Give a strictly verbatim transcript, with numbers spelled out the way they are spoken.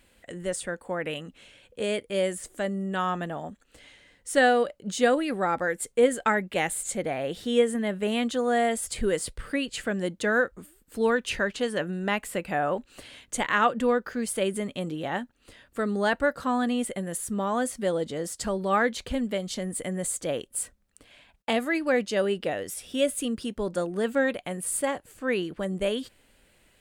this recording. It is phenomenal. So Joey Roberts is our guest today. He is an evangelist who has preached from the dirt floor churches of Mexico to outdoor crusades in India, from leper colonies in the smallest villages to large conventions in the States. Everywhere Joey goes, he has seen people delivered and set free when they